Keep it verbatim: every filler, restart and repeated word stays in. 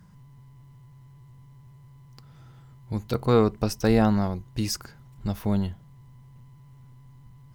Вот такой вот постоянно вот писк на фоне.